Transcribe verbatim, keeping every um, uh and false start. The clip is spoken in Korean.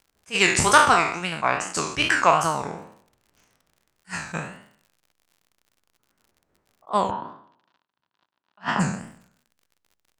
되게 조잡하게 꾸미는 거 알지? 좀 B급 감성으로. 어.